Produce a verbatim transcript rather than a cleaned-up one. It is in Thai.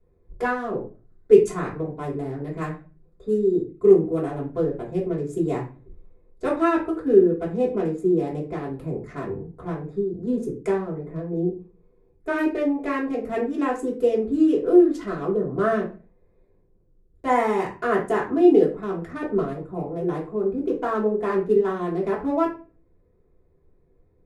เก้าปิดฉากลงไปแล้วนะคะที่กรุงกัวลาลัมเปอร์ประเทศมาเลเซียเจ้าภาพก็คือประเทศมาเลเซียในการแข่งขันครั้งที่ยี่สิบเก้าในครั้งนี้กลายเป็นการแข่งขันกีฬาซีเกมที่อื้อฉาวอย่างมากแต่อาจจะไม่เหนือความคาดหมายของหลายๆคนที่ติดตามวงการกีฬานะคะเพราะว่า